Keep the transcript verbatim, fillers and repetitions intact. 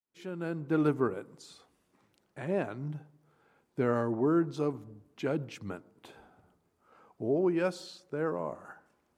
and deliverance, and there are words of judgment. Oh, yes, there are.